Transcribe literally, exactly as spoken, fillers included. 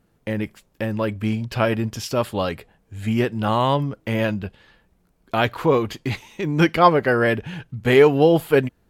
and and like being tied into stuff like Vietnam and, I quote, in the comic I read, Beowulf and